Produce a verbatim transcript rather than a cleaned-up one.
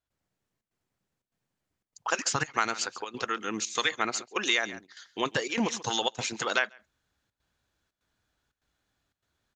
خليك صريح مع نفسك، هو انت اللي مش صريح مع نفسك قول لي يعني، هو انت ايه المتطلبات عشان تبقى لاعب؟